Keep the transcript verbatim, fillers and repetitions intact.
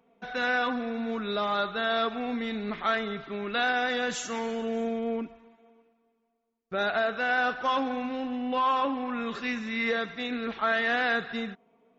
آتاهم العذاب من حيث لا يشعرون فأذاقهم الله الخزي في الحياة